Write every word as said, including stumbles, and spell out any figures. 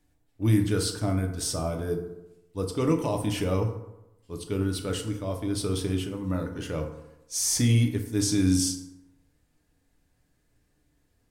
we just kind of decided, let's go to a coffee show. Let's go to the Specialty Coffee Association of America show. See if this is